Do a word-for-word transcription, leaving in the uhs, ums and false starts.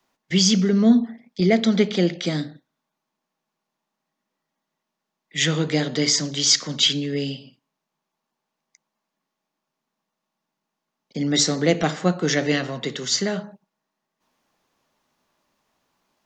Visiblement, il attendait quelqu'un. Je regardais sans discontinuer. Il me semblait parfois que j'avais inventé tout cela.